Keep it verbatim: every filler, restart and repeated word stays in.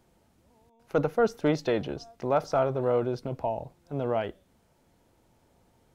For the first three stages, the left side of the road is Nepal and the right.